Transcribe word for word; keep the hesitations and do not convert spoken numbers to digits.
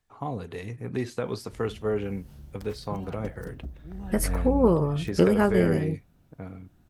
Holiday. At least that was the first version of this song that I heard. That's And cool. she's got Billie a Holiday. very uh,